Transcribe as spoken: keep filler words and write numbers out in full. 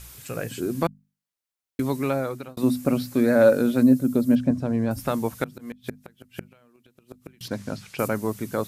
wczorajszy. I w ogóle od razu sprostuję, że nie tylko z mieszkańcami miasta, bo w każdym mieście jest tak, że przyjeżdżają ludzie też z okolicznych miast. Wczoraj było kilka osób